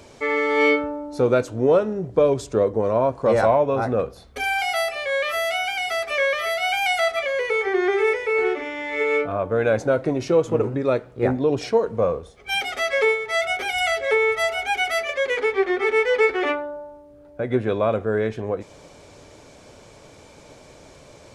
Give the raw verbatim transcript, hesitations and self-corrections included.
So that's one bow stroke going all across yeah, all those I, notes. Uh, very nice. Now, can you show us what mm-hmm. it would be like yeah. in little short bows? That gives you a lot of variation. What you